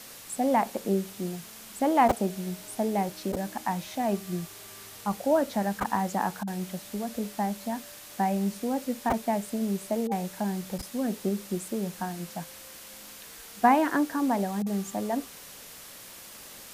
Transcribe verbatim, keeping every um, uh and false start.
Sallah ta ɗaya kenan. Sallah ta biyu sallah ce raka'a sha biyu. A kowace raka'a za a karanta suratul Fatiha, bayan suratul Fatiha sai mai sallah ya karanta surar da yake so ya karanta. Bayan an kammala wannan sallar